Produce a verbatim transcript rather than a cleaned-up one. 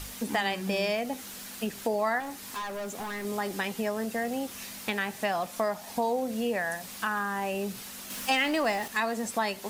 that mm-hmm. I did before I was on like my healing journey, and I failed for a whole year. I and I knew it. I was just like,